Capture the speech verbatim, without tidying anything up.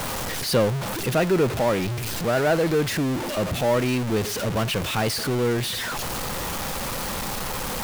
So if I go to a party, would I rather go to a party with a bunch of high schoolers